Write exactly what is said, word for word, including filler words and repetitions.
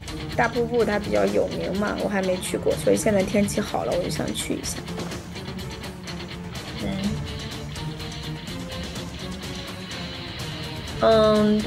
大瀑布它比较有名嘛，我还没去过，所以现在天气好了，我就想去一下。嗯，嗯。